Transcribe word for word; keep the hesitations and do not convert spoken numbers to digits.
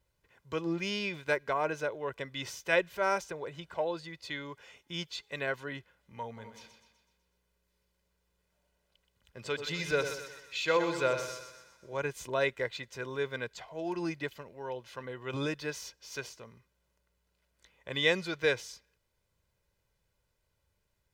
Believe that God is at work and be steadfast in what he calls you to each and every moment. And so Jesus shows us what it's like actually to live in a totally different world from a religious system. And he ends with this.